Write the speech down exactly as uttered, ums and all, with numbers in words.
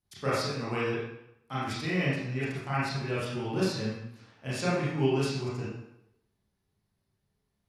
express it in a way that understands, and you have to find somebody else who will listen, and somebody who will listen with the